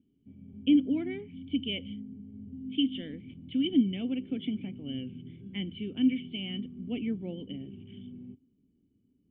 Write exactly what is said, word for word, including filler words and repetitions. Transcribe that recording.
In order to get teachers to even know what a coaching cycle is and to understand what your role is,